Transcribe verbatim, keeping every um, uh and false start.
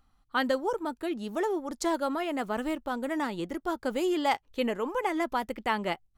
அந்த ஊர் மக்கள் இவ்வளவு உற்சாகமா என்ன வரவேற்பாங்கன்னு நான் எதிர்பார்க்கவே இல்ல. என்ன ரொம்ப நல்லா பாத்துக்கிட்டாங்க.